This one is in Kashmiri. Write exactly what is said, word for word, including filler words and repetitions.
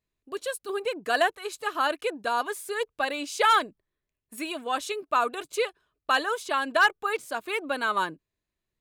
بہٕ چھس تہنٛدِ غلط اشتہار کہ دعوٕ سۭتۍ پریشان ز یہ واشنگ پاوڈر چھ پلو شاندار پٲٹھۍ سفید بناوان۔